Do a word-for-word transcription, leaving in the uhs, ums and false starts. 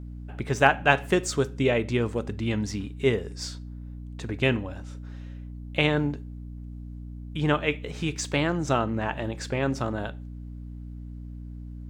because that, that fits with the idea of what the D M Z is to begin with. And, you know, it, he expands on that and expands on that